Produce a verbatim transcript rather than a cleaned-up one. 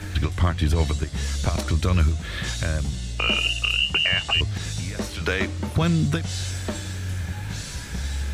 parties over the Paschal Donoghue um, yesterday when they